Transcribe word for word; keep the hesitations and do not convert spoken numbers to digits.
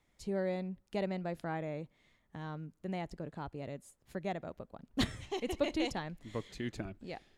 two are in, get them in by Friday. Um, then they have to go to copy edits. Forget about book one. It's book two time. Book two time. Yeah.